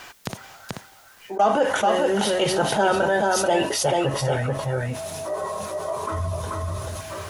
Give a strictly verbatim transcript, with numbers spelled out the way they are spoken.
Robert Clunes is the permanent state secretary.